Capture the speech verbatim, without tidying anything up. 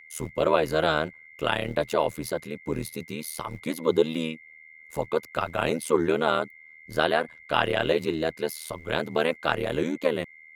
सुपरवायझरान क्लायंटाच्या ऑफिसांतली परिस्थिती सामकीच बदल्ली. फकत कागाळींच सोडल्यो नात, जाल्यार कार्यालय जिल्ल्यांतलें सगळ्यांत बरें कार्यालयूय केलें.